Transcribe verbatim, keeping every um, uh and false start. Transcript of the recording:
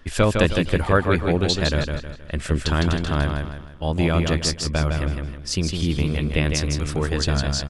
He felt that he could hardly hold his head up, and from time to time, all the objects about him seemed heaving and dancing before his eyes.